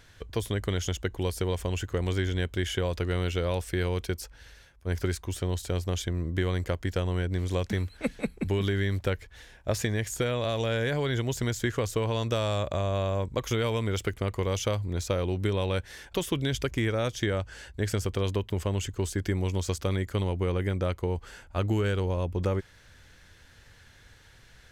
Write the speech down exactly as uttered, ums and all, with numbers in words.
To sú nekonečné špekulácie, veľa fanúšikov aj mrzí, že neprišiel, ale tak vieme, že Alfie, jeho otec, po niektorých skúsenostiach s našim bývalým kapitánom, jedným zlatým, budlivým, tak asi nechcel, ale ja hovorím, že musíme si vychovať svojho Haalanda a akože ja ho veľmi rešpektujem ako Raša, mne sa aj ľúbil, ale to sú dnes takí hráči a nechcem sa teraz dotknúť fanúšikov City, možno sa stane ikonom a bude legenda ako Aguero alebo David.